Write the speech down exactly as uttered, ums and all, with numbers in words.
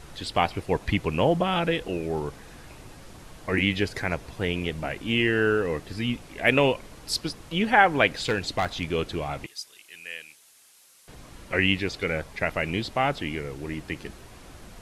to spots before people know about it, or are you just kind of playing it by ear? Or because I know you have like certain spots you go to, obviously, and then are you just gonna try to find new spots, or are you gonna? What are you thinking?